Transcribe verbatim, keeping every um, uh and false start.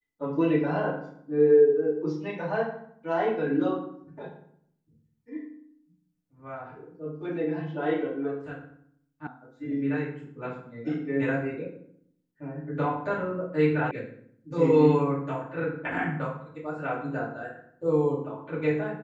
पप्पू ने कहा "अ, उसने कहा ट्राई कर लो। वाह। पप्पू ने कहा ट्राई कर लो। अच्छा। हाँ, अब सुनिए मेरा ठीक। एक चुटकुला सुनिएगा, ठीक है। मेरा भी है। हाँ। डॉक्टर एक राजू है। जी जी। तो डॉक्टर डॉक्टर के पास राजू जाता है। तो डॉक्टर कहता है